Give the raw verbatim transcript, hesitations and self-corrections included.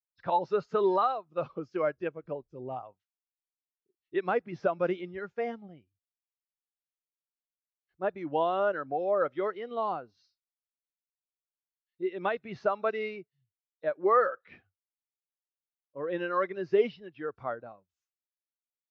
It calls us to love those who are difficult to love. It might be somebody in your family. It might be one or more of your in-laws. It might be somebody at work or in an organization that you're a part of.